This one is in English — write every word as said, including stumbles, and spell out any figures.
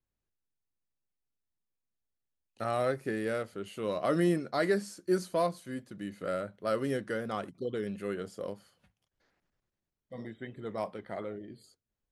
Oh, okay, yeah, for sure. I mean, I guess it's fast food to be fair. Like when you're going out, you gotta enjoy yourself. Don't be thinking about the calories.